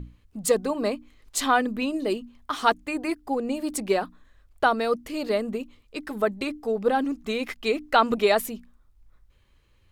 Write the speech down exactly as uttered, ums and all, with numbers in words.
ਜਦੋਂ ਮੈਂ ਛਾਣਬੀਣ ਲਈ ਅਹਾਤੇ ਦੇ ਕੋਨੇ ਵਿੱਚ ਗਿਆ ਤਾਂ ਮੈਂ ਉੱਥੇ ਰਹਿੰਦੇ ਇੱਕ ਵੱਡੇ ਕੋਬਰਾ ਨੂੰ ਦੇਖ ਕੇ ਕੰਬ ਗਿਆ ਸੀ।